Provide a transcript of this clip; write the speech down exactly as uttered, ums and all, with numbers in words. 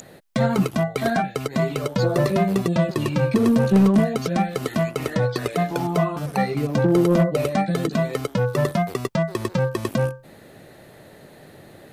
没有昨天的你永久围着那个结果，没有不为的对。